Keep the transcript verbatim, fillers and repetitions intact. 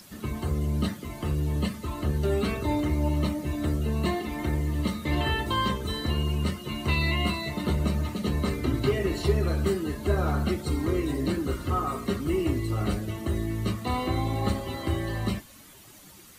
Get a shiver in the dark, it's raining in the park, but meantime